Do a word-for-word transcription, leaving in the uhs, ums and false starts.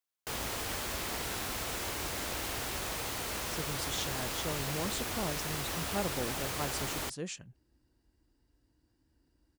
said Missus Shad, showing more surprise than was compatible with her high social position.